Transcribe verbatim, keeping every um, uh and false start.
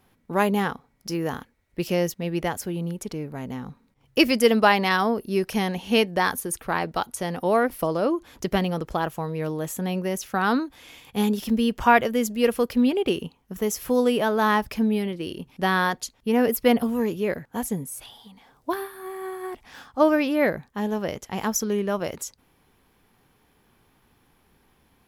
right now, do that, because maybe that's what you need to do right now. If you didn't by now, you can hit that subscribe button or follow, depending on the platform you're listening this from. And you can be part of this beautiful community, of this fully alive community that, you know, it's been over a year. That's insane. What? Over a year. I love it. I absolutely love it.